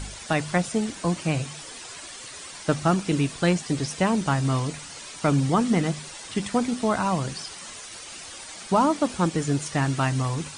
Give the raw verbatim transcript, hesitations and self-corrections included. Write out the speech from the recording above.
by pressing OK. The pump can be placed into standby mode from one minute to twenty-four hours. While the pump is in standby mode,